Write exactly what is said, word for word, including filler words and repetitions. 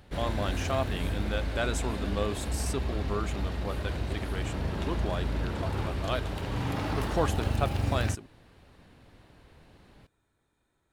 online shopping, and that, that is sort of the most simple version of what that configuration would look like when you're talking about an item. But of course, the type of clients that